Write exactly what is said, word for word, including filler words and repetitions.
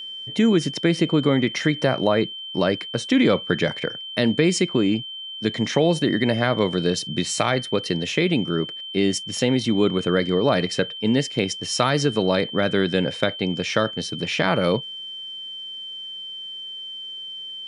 Do is it's basically going to treat that light like a studio projector. And basically, the controls that you're going to have over this, besides what's in the shading group, is the same as you would with a regular light, except in this case, the size of the light, rather than affecting the sharpness of the shadow,